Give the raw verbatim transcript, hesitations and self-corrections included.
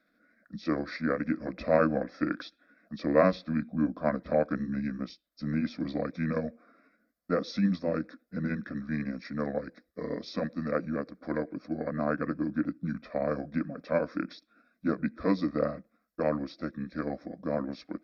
And so she had to get her tie rod fixed. And so last week we were kind of talking to me, and Miss Denise was like, you know, that seems like an inconvenience, you know, like uh, something that you have to put up with. Well, now I got to go get a new tire or get my tire fixed. Yet because of that, God was taking care of her. God was